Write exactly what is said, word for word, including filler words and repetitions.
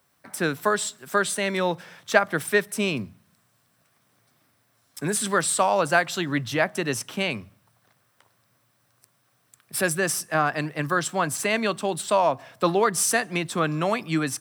to First Samuel chapter fifteen. And this is where Saul is actually rejected as king. It says this uh, in, in verse one, Samuel told Saul, the Lord sent me to anoint you as